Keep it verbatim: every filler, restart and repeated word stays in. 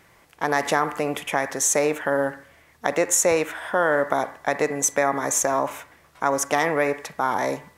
And I jumped in to try to save her. I did save her, but I didn't spare myself. I was gang raped by